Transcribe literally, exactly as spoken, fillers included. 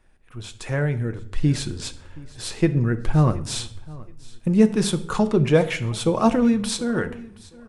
It was tearing her to pieces, this hidden repellence. And yet this occult objection was so utterly absurd.